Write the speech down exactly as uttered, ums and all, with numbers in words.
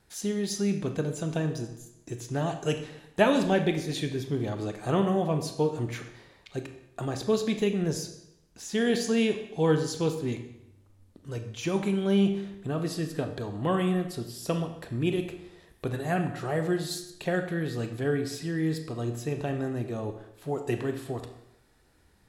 seriously, but then it's, sometimes it's it's not. Like, that was my biggest issue with this movie. I was like, I don't know if I'm supposed, I'm tr- like, am I supposed to be taking this seriously, or is it supposed to be, like, jokingly? I mean, obviously it's got Bill Murray in it, so it's somewhat comedic, but then Adam Driver's character is, like, very serious, but, like, at the same time, then they go, fourth, they break fourth